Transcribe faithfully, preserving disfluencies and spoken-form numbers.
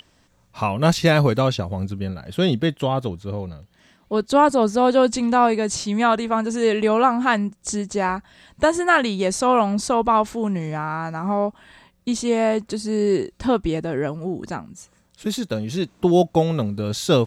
好，那现在回到小黄这边来，所以你被抓走之后呢？我抓走之后就进到一个奇妙的地方，就是流浪汉之家，但是那里也收容受暴妇女啊，然后一些就是特别的人物这样子。所以是等于是多功能的社